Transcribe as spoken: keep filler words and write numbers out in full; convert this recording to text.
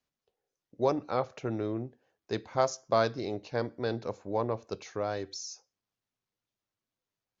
One afternoon they passed by the encampment of one of the tribes.